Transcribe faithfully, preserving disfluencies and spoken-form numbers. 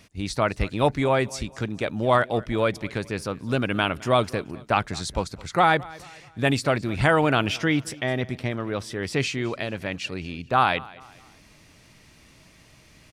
He started taking opioids. He couldn't get more opioids because there's a limited amount of drugs that doctors are supposed to prescribe. Then he started doing heroin on the streets, and it became a real serious issue, and eventually he died.